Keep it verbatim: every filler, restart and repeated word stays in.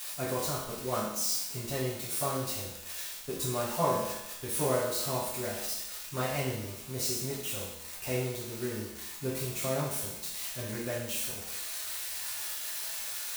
I got up at once, intending to find him, but to my horror, before I was half dressed, my enemy, Missus Mitchell, came into the room, looking triumphant and revengeful.